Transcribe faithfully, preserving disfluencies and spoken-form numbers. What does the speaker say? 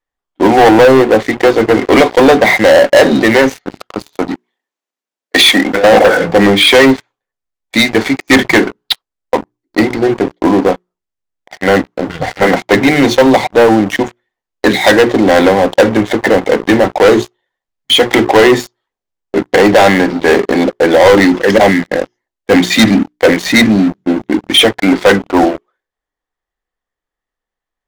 تقول له والله ده في كذا كذا، يقول لك والله ده احنا اقل ناس في القصه دي. ايش ده؟ انت مش شايف في ده في كتير كده؟ طب ايه اللي انت بتقوله ده؟ احنا احنا محتاجين نصلح ده ونشوف الحاجات اللي لو هتقدم فكره هتقدمها كويس بشكل كويس، بعيد عن العاري وبعيد عن تمثيل تمثيل بشكل فج